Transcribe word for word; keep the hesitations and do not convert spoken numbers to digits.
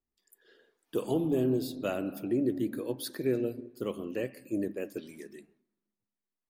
De omwenners waarden ferline wike opskreaule troch in lek yn 'e wetterlieding.